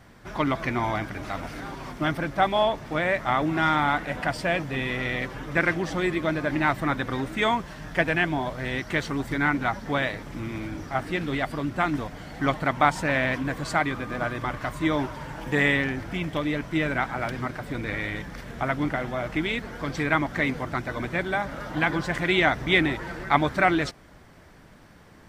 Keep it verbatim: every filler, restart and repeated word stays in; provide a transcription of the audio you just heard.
con los que nos enfrentamos. Nos enfrentamos pues a una escasez de, de recursos hídricos en determinadas zonas de producción que tenemos eh, que solucionarlas pues mmm, haciendo y afrontando los trasvases necesarios desde la demarcación del Tinto y el Piedra a la demarcación de a la cuenca del Guadalquivir. Consideramos que es importante acometerla. La Consejería viene a mostrarles